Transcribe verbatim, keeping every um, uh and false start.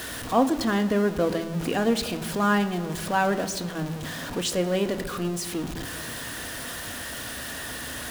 All the time they were building, the others came flying in with flower dust and honey, which they laid at the queen's feet.